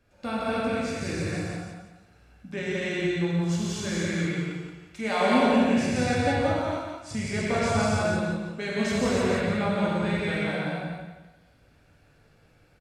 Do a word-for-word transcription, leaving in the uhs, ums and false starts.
tanta tristeza de lo sucedido, que aún en esta época sigue pasando. Vemos por ejemplo la muerte de Granada.